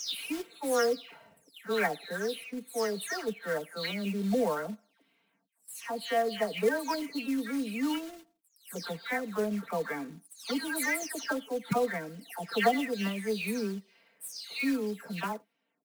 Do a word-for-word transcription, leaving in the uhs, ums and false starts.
Chief Forest Director, Chief Forest Service Director, Randy Moore, has said that they're going to be reviewing the Prescribed Burn Program, which is a very successful program, a preventative measure used to combat